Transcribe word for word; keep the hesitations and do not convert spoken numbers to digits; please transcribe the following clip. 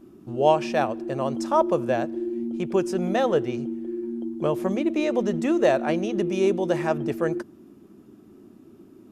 wash out. And on top of that, he puts a melody. Well, for me to be able to do that, I need to be able to have different